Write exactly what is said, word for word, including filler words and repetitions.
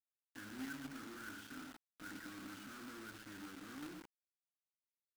Tenia una bassa perquè el resol de la seva veu